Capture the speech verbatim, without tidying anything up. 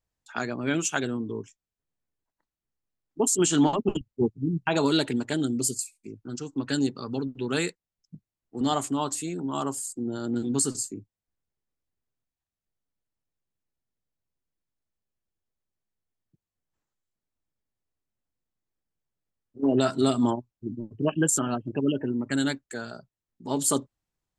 حاجه ما بيعملوش حاجه اليومين دول. بص مش المهم الفلوس، أهم حاجه بقول لك المكان ننبسط فيه، هنشوف مكان يبقى برضه رايق ونعرف نقعد فيه ونعرف ن- ننبسط فيه. لا لا لا، ما هو بتروح لسه، عشان كده بقول لك المكان هناك ابسط